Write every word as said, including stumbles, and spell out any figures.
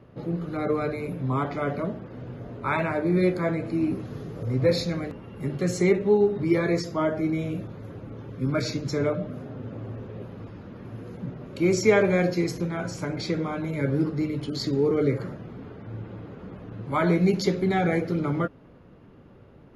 అనుకుంటున్నారు అని మాట్లాడటం ఆయన అవివేకానికి నిదర్శనమని. ఎంతసేపు బీఆర్ఎస్ పార్టీని విమర్శించడం, కేసీఆర్ గారు చేస్తున్న సంక్షేమాన్ని అభివృద్ధిని చూసి ఓర్వలేక వాళ్ళు ఎన్ని చెప్పినా రైతులు నమ్మడం.